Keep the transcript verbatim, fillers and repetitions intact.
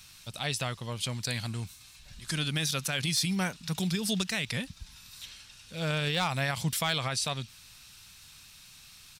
het ijsduiken wat we zo meteen gaan doen. Nu kunnen de mensen dat thuis niet zien, maar er komt heel veel bekijken, hè? Uh, ja, nou ja, goed, veiligheid staat het